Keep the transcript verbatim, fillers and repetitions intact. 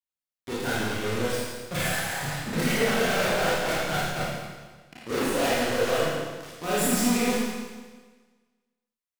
Good time to do this. What is that? What is this?